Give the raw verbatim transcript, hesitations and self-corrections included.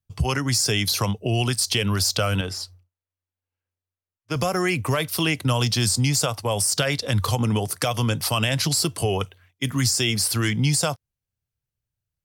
support it receives from all its generous donors. The Buttery gratefully acknowledges New South Wales State and Commonwealth Government financial support it receives through New South